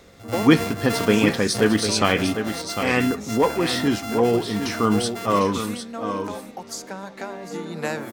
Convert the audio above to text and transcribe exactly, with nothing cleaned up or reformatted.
with the Pennsylvania Anti-Slavery Society, and what was his role in terms of